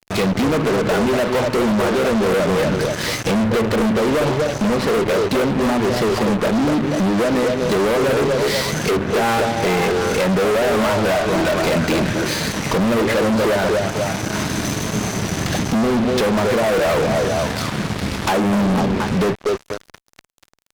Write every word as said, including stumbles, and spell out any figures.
argentino, pero también a costo de un mayor endeudamiento. Entre el treinta y dos no se decayó más de sesenta mil millones de dólares está eh, endeudada más la, la Argentina, con una diferencia mucho más grave ahora. Hay un